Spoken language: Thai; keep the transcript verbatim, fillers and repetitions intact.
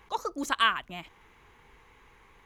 ก็คือกูสะอาดไง